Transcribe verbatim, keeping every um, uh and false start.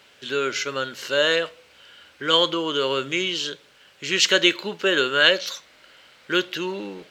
de chemin de fer, landau de remise, jusqu'à des coupés de maître, le tout